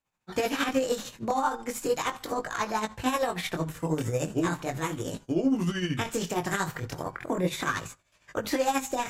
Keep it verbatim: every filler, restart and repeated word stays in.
Dann hatte ich morgens den Abdruck einer Perlonstrumpfhose auf der Wange. Rosi! Hat sich da drauf gedruckt, ohne Scheiß. Und zuerst der